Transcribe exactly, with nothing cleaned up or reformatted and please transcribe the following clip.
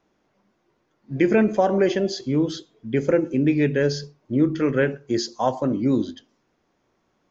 Different formulations use different indicators. Neutral red is often used.